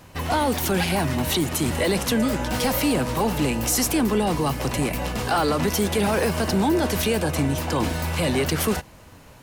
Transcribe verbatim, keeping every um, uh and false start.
Allt för hem och fritid, elektronik, café, bowling, systembolag och apotek. Alla butiker har öppet måndag till fredag till nitton, helger till sjutton.